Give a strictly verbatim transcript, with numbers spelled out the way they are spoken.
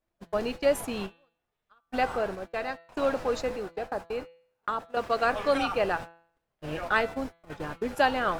कंपनीचे सीईओ आपल्या कर्मचाऱ्यांक चड पयशे दिवचे खातीर आपलो पगार कमी केला हें आयकून अजापीत जालें हांव.